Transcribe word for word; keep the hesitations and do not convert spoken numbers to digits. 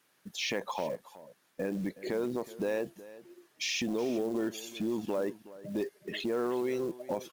Chekhov, and because of that, she no longer feels like the heroine of